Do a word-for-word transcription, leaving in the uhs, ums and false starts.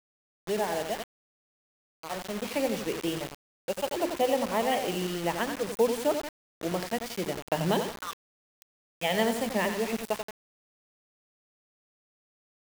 قادره على ده علشان دي حاجه مش بايدينا، بس انا بتكلم على اللي عنده الفرصه وما خدش ده، فاهمه؟ يعني انا مثلا كان عندي واحد صاحبي